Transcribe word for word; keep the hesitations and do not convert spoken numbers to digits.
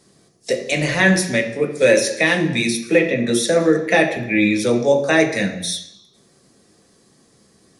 The enhancement request can be split into several categories of work items.